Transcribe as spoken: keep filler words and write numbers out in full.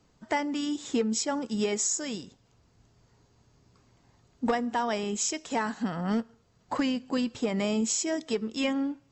等你欣赏伊的水。阮兜的小徛园开几片的小金樱。